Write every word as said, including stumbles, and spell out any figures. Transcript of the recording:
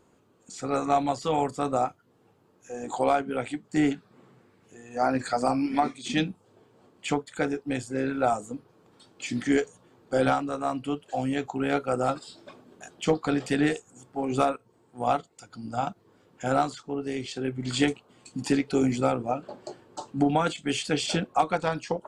sıralaması ortada. E, kolay bir rakip değil. E, yani kazanmak için çok dikkat etmeleri lazım. Çünkü Belhanda'dan tut Onyekuru'ya kadar çok kaliteli futbolcular var takımda. Her an skoru değiştirebilecek nitelikte oyuncular var. Bu maç Beşiktaş için hakikaten çok